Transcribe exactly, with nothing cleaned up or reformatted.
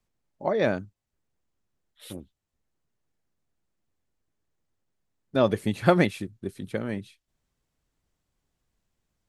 Olha, Hum. não, definitivamente, definitivamente.